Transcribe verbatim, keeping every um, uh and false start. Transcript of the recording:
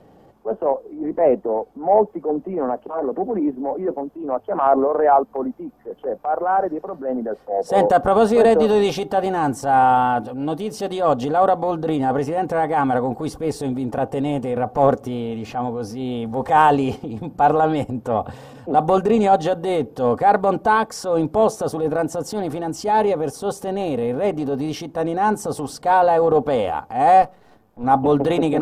Questo, ripeto, molti continuano a chiamarlo populismo, io continuo a chiamarlo realpolitik, cioè parlare dei problemi del popolo. Senta, a proposito Questo... di reddito di cittadinanza, notizia di oggi, Laura Boldrina, Presidente della Camera, con cui spesso vi intrattenete in rapporti, diciamo così, vocali in Parlamento. La Boldrini oggi ha detto carbon tax o imposta sulle transazioni finanziarie per sostenere il reddito di cittadinanza su scala europea. Eh? Una Boldrini che